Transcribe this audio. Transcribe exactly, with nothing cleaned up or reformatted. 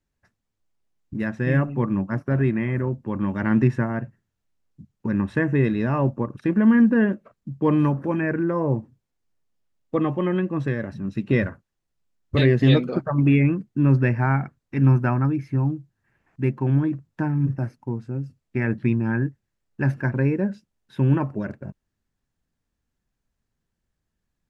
ya sea por no gastar dinero, por no garantizar, pues no sé, fidelidad o por simplemente por no ponerlo, por no ponerlo en consideración siquiera. Pero yo siento que eso Entiendo. también nos deja, eh, nos da una visión de cómo hay tantas cosas que al final las carreras son una puerta.